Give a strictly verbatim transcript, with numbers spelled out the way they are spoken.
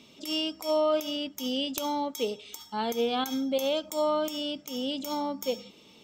जी कोई तीजों पे, अरे अम्बे कोई तीजों पे।